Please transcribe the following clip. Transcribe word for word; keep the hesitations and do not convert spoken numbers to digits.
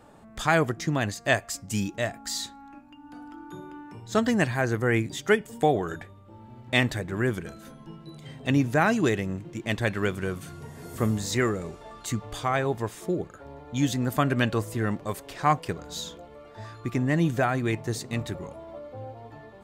pi over two minus x dx. Something that has a very straightforward antiderivative. And evaluating the antiderivative from zero to pi over four using the fundamental theorem of calculus, we can then evaluate this integral.